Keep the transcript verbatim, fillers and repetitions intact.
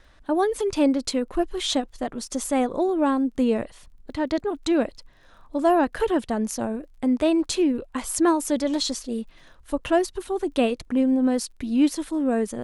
I once intended to equip a ship that was to sail all round the earth, but I did not do it, although I could have done so, and then, too, I smell so deliciously, for close before the gate bloom the most beautiful roses.